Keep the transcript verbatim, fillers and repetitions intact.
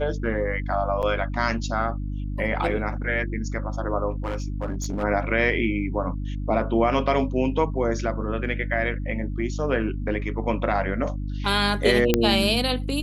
de cada lado de la cancha. Eh, hay una red, tienes que pasar el balón por, por encima de la red y bueno, para tú anotar un punto, pues la pelota tiene que caer en el piso del, del equipo contrario, ¿no? Ah, tiene eh, que caer al piso.